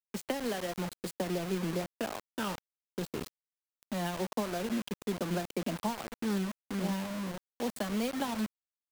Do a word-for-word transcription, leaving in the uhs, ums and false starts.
beställare måste ställa rimliga krav. Ja, precis. Och kolla hur mycket tid de verkligen har. Mm. Mm. Och sen ibland